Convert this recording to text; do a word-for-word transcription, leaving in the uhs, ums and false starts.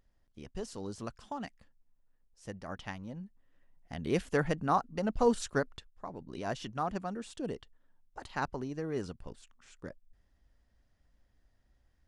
"The epistle is laconic," said D'Artagnan, "and if there had not been a postscript, probably I should not have understood it. But happily there is a postscript."